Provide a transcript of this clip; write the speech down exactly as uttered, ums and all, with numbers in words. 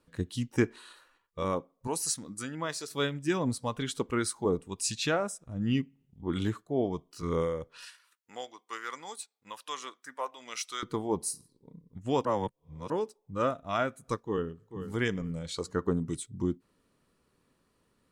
какие-то... Э, просто см- занимайся своим делом, смотри, что происходит. Вот сейчас они легко вот... Э, могут повернуть, но в то же ты подумаешь, что это вот, вот право народ, да, а это такое, такое временное сейчас какое-нибудь будет